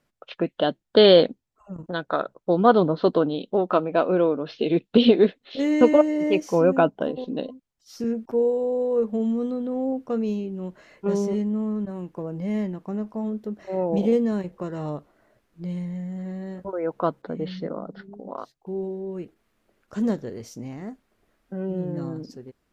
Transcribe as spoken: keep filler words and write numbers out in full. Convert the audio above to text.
作ってあって、うん。なんか、こう窓の外に狼がうろうろしてるっていうところがえー、結構良かったですごすね。い、すごい。本物の狼の野うん。生のなんかはね、なかなか本当見れそう。ないから、ねすごい良かっえ。えたですよ、あそこー、は。すごい。カナダですね。ういいな、ん。それ。